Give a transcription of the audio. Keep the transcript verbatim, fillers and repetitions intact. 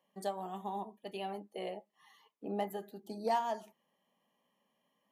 Mangiavano praticamente in mezzo a tutti gli altri.